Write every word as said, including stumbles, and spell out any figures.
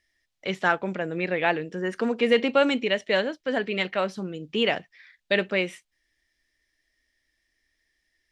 estaba comprando mi regalo. Entonces, como que ese tipo de mentiras piadosas, pues al fin y al cabo son mentiras, pero pues